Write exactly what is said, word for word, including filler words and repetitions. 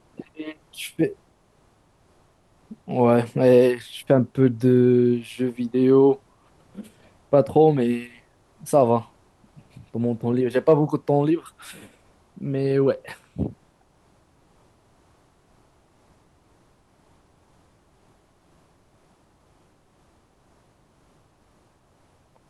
Et je fais, ouais, ouais, je fais un peu de jeux vidéo, pas trop, mais ça va. Dans mon temps libre, j'ai pas beaucoup de temps libre, mais ouais.